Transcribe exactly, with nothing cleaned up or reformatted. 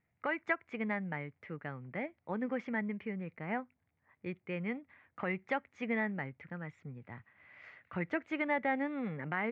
껄쩍지근한 말투 가운데 어느 것이 맞는 표현일까요? 이때는 걸쩍지근한 말투가 맞습니다. 걸쩍지근하다는 말